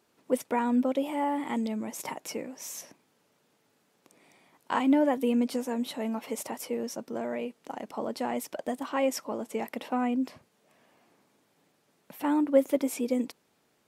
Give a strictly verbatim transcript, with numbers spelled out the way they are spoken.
with brown body hair and numerous tattoos. I know that the images I'm showing of his tattoos are blurry, I apologise, but they're the highest quality I could find. Found with the decedent